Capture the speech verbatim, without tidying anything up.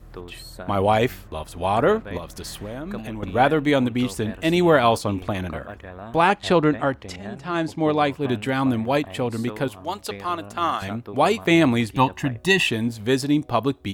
My wife loves water, loves to swim, and would rather be on the beach than anywhere else on planet Earth. Black children are ten times more likely to drown than white children because once upon a time, white families built traditions visiting public beaches